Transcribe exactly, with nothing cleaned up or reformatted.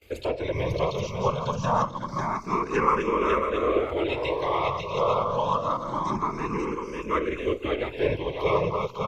L'estate dell'amministrato supone portato, portato, e la politica, la politica, la politica, la politica, la politica, la politica,